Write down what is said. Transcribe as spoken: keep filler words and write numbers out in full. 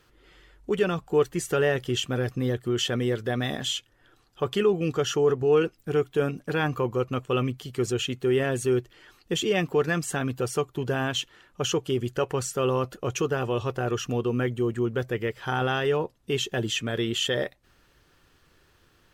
Ugyanakkor tiszta lelkiismeret nélkül sem érdemes. Ha kilógunk a sorból, rögtön ránk aggatnak valami kiközösítő jelzőt, és ilyenkor nem számít a szaktudás, a sok évi tapasztalat, a csodával határos módon meggyógyult betegek hálája és elismerése.